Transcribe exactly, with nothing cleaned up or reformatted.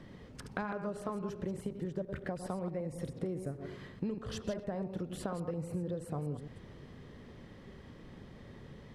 A adoção dos princípios da precaução e da incerteza no que respeita à introdução da incineração nos